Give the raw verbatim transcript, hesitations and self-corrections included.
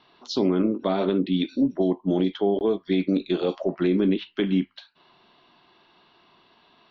Besatzungen waren die U-Boot-Monitore wegen ihrer Probleme nicht beliebt.